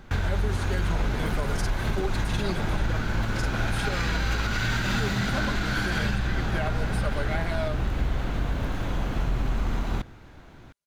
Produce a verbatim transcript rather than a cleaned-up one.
Every schedule in the N F L is fourteen of them. So, you come up with things, you can dabble in stuff like I have.